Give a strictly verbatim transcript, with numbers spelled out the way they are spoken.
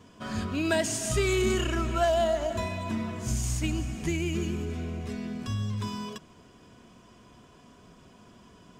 Me sirve sin ti.